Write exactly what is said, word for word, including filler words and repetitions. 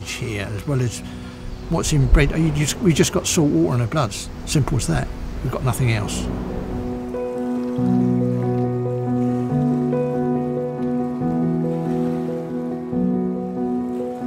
here, as well as what's inbred. You just, we just got salt water in our bloods. Simple as that. We've got nothing else.